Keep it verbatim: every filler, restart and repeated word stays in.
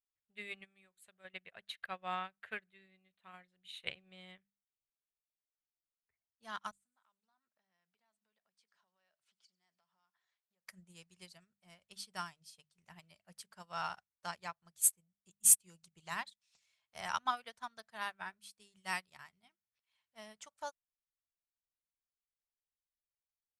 Düğünü mü yoksa böyle bir açık hava, kır düğünü tarzı bir şey mi? Ya, aslında ablam, eee, biraz böyle açık hava fikrine daha yakın diyebilirim. Eee, eşi de aynı şekilde, hani, açık havada yapmak iste istiyor gibiler. Eee, ama öyle tam da karar vermiş değiller yani. Eee, çok fazla